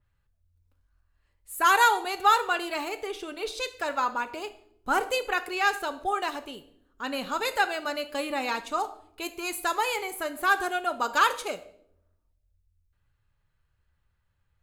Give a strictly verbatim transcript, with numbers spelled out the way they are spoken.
સારા ઉમેદવાર મળી રહે તે સુનિશ્ચિત કરવા માટે ભરતી પ્રક્રિયા સંપૂર્ણ હતી અને હવે તમે મને કહી રહ્યા છો કે તે સમય અને સંસાધનોનો બગાડ છે?